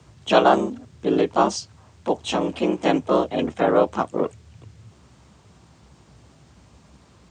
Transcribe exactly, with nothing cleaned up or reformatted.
Jalan Belibas, Tok Chang Keng Temple and Farrer Park Road.